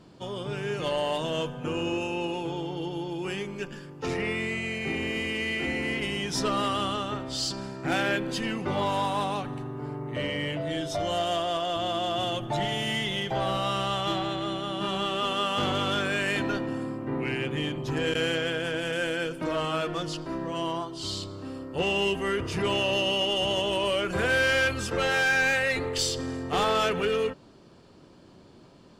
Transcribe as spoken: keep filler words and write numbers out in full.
Of knowing Jesus and to walk in his love divine, when in death I must cross over Jordan's banks, I will